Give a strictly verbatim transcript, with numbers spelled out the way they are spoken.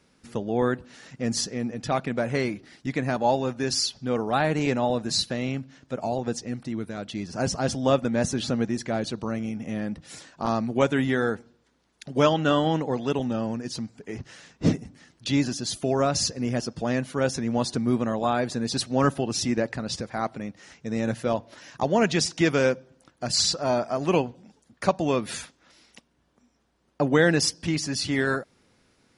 the Lord and, and, and talking about, hey, you can have all of this notoriety and all of this fame, but all of it's empty without Jesus. I just, I just love the message some of these guys are bringing. And um, whether you're well-known or little-known, it's Jesus is for us, and He has a plan for us, and He wants to move in our lives. And it's just wonderful to see that kind of stuff happening in the N F L. I want to just give a, a, a little couple of awareness pieces here.